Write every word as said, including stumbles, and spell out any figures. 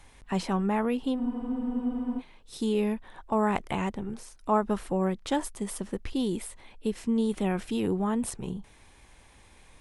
I shall marry him here or at Adams, or before a justice of the peace, if neither of you wants me.